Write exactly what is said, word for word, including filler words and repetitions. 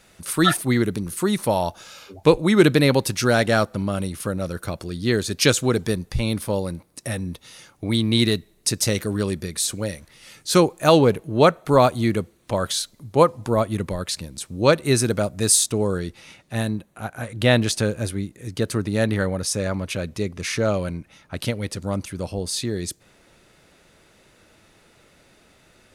free, we would have been free fall, but we would have been able to drag out the money for another couple of years. It just would have been painful, and, and we needed to take a really big swing. So Elwood, what brought you to Barks? What brought you to Barkskins? What is it about this story? And I, again, just to, as we get toward the end here, I want to say how much I dig the show, and I can't wait to run through the whole series.